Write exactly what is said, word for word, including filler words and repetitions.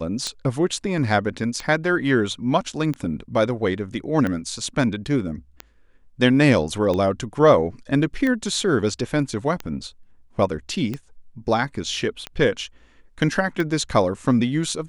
islands, of which the inhabitants had their ears much lengthened by the weight of the ornaments suspended to them. Their nails were allowed to grow, and appeared to serve as defensive weapons, while their teeth, black as ship's pitch, contracted this color from the use of